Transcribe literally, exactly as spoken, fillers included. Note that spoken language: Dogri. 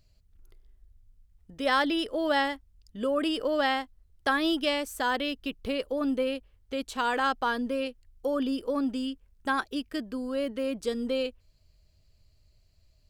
देआली होऐ लोह्ड़ी होऐ ताहीं गै सारे किट्ठे होंदे ते छाड़ा पांदे होली होंदी तां इक दूए दे जंदे